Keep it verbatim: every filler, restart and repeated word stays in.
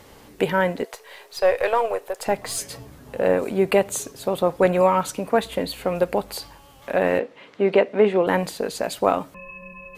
behind it. So along with the text, uh, you get sort of, when you are asking questions from the bot, uh, you get visual answers as well.